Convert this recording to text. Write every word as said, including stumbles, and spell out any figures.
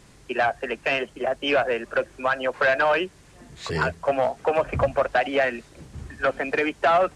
si las elecciones legislativas del próximo año fueran hoy, sí. cómo, cómo se comportarían el, los entrevistados,